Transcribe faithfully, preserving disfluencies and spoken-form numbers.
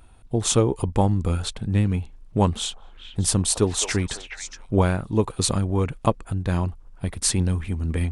Also a bomb burst near me, once, in some still street, where, look as I would up and down, I could see no human being.